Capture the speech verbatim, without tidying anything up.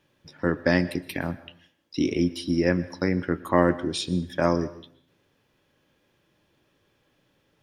Her bank account, the A T M claimed her card was invalid.